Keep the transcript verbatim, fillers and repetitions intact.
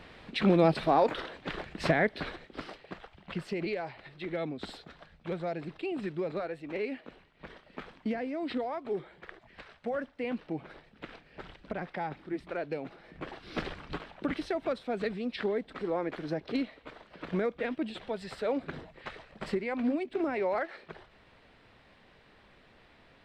ritmo no asfalto, certo? Que seria, digamos, duas horas e quinze, duas horas e meia. E aí eu jogo por tempo pra cá, pro estradão. Porque se eu fosse fazer vinte e oito quilômetros aqui, o meu tempo de exposição seria muito maior